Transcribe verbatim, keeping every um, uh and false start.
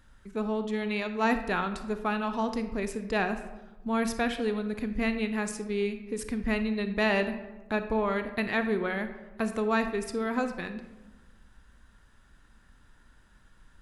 The whole journey of life down to the final halting place of death, more especially when the companion has to be his companion in bed, at board, and everywhere, as the wife is to her husband.